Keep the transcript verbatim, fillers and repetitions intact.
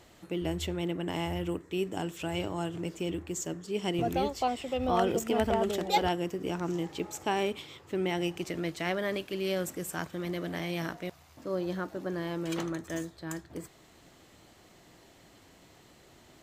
पे लंच में मैंने बनाया है रोटी, दाल फ्राई और मेथी आलू की सब्ज़ी, हरी मिर्च। और उसके बाद हम लोग छत पर आ गए थे, तो यहाँ हमने चिप्स खाए। फिर मैं आ गई किचन में चाय बनाने के लिए। उसके साथ में मैंने बनाया यहाँ पे तो यहाँ पे बनाया मैंने मटर चाट के